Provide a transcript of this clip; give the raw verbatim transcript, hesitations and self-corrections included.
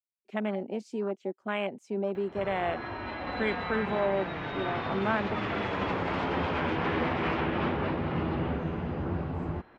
becoming an issue with your clients who maybe get a pre-approval, you know, a month